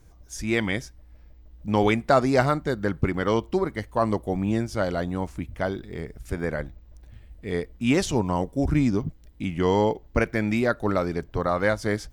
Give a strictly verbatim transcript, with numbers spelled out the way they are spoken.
C M S noventa días antes del primero de octubre, que es cuando comienza el año fiscal eh, federal. Eh, y eso no ha ocurrido, y yo pretendía con la directora de A C E S